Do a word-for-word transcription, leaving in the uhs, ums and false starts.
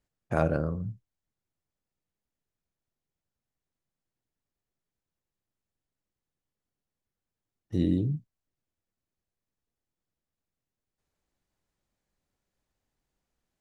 Caramba. E,